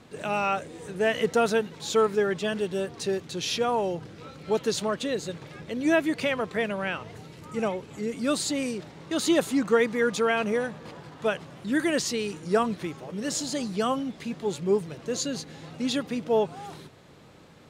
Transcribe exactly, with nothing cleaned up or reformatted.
uh, that it doesn't serve their agenda to, to, to show what this march is. And, and you have your camera pan around. You know, you'll see, you'll see a few graybeards around here, but you're going to see young people. I mean, this is a young people's movement. This is, these are people